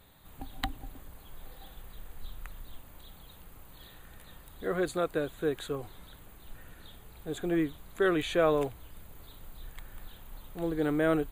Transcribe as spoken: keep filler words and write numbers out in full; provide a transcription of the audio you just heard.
Arrowhead's not that thick, so it's going to be fairly shallow. I'm only going to mount it